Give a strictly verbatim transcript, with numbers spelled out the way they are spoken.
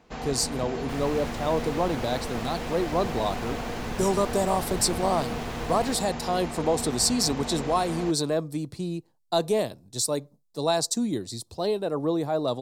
Because, you know, even though we have talented running backs, they're not great run blocker. Build up that offensive line. Rodgers had time for most of the season, which is why he was an M V P again, just like the last two years. He's playing at a really high level.